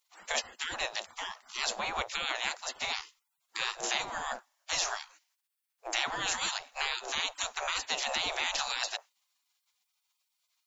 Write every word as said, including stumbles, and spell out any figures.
But as we would call it the day, uh, they were Israel. They were Israeli. Now, they took the message and they evangelized it.